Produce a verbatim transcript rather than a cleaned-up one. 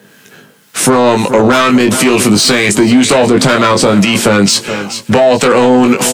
from around midfield for the Saints. They used all their timeouts on defense. Ball at their own